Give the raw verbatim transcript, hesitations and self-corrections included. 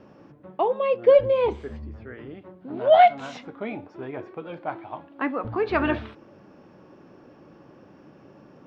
Oh my goodness! fifty-three. And what? That, and that's the Queen. So there you go. So put those back up. I'm going to have an